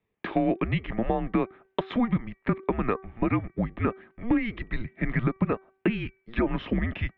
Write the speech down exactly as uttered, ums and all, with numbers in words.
ꯊꯥ ꯑꯅꯤꯒꯤ ꯃꯃꯥꯡꯗ ꯑꯁꯣꯏꯕ ꯃꯤꯇꯔ ꯑꯃꯅ ꯃꯔꯝ ꯑꯣꯏꯗꯨꯅ ꯃꯩꯒꯤ ꯕꯤꯜ ꯍꯦꯟꯒꯠꯂꯛꯄꯅ ꯑꯩ ꯌꯥꯝꯅ ꯁꯥꯎꯅꯤꯡꯈꯤ꯫